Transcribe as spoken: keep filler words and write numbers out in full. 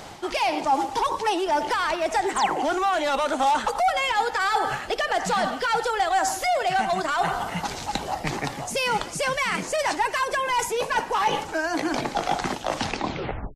驚咁禿你個街啊！真係我媽你又爆咗火，我估你老豆，你今日再唔交租咧，我就燒你個鋪頭！燒燒咩啊？燒就唔使交租咧，屎忽鬼！